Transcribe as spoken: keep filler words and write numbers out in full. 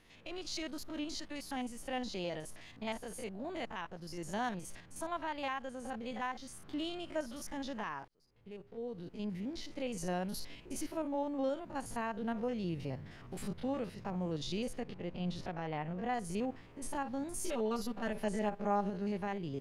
emitidos por instituições estrangeiras. Nesta segunda etapa dos exames, são avaliadas as habilidades clínicas dos candidatos. Leopoldo tem vinte e três anos e se formou no ano passado na Bolívia. O futuro oftalmologista, que pretende trabalhar no Brasil, estava ansioso para fazer a prova do Revalida.